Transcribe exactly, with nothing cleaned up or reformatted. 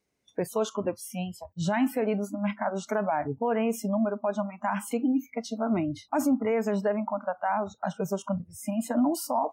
pessoas com deficiência já inseridas no mercado de trabalho. Porém, esse número pode aumentar significativamente. As empresas devem contratar as pessoas com deficiência não só